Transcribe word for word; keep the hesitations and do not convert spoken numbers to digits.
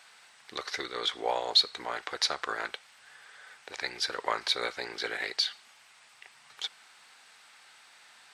look through those walls that the mind puts up around the things that it wants or the things that it hates.